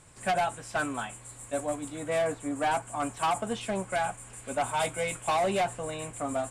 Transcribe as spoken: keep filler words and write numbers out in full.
cut out the sunlight. That what we do there is we wrap on top of the shrink wrap with a high-grade polyethylene from about